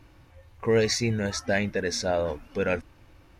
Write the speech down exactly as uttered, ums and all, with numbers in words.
Crazy no está interesado, pero al final